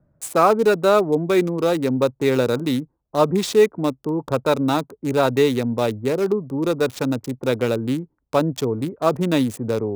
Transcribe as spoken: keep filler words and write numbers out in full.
ಸಾವಿರದ ಒಂಬೈನೂರ ಎಂಬತ್ತೇಳರಲ್ಲಿ, ಅಭಿಷೇಕ್ ಮತ್ತು ಖತರ್ನಾಕ್ ಇರಾದೆ ಎಂಬ ಎರಡು ದೂರದರ್ಶನ ಚಿತ್ರಗಳಲ್ಲಿ ಪಂಚೋಲಿ ಅಭಿನಯಿಸಿದರು.